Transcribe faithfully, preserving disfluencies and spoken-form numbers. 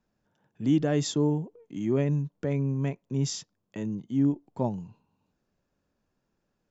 Lee Dai Soh Yuen Peng McNeice and Eu Kong